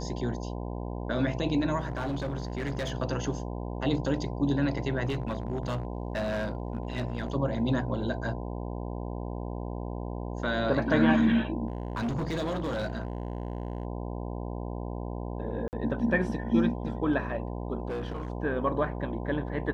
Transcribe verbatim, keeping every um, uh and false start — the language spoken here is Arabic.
سكيورتي، بقى محتاج ان انا اروح اتعلم سايبر سكيورتي عشان خاطر اشوف هل طريقه الكود اللي انا كاتبها ديت مظبوطه، آه يعتبر امنه ولا لا. انت محتاج يعني عندكم كده برضو ولا لا؟ انت بتحتاج السكيورتي في كل حاجه. كنت شفت برضو واحد كان بيتكلم في حته